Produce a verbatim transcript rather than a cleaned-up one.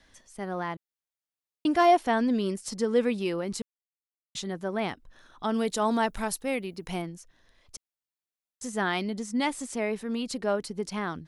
said Aladdin. I think I have found the means to deliver you into possession of the lamp, on which all my prosperity depends. To design, it is necessary for me to go to the town.